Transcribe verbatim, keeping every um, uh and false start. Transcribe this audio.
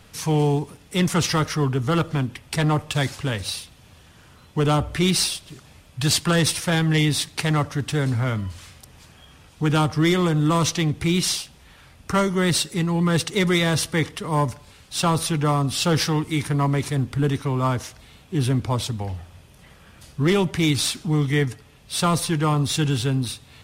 For infrastructural development cannot take place. Without peace, displaced families cannot return home. Without real and lasting peace, progress in almost every aspect of South Sudan's social, economic and political life is impossible. Real peace will give South Sudan citizens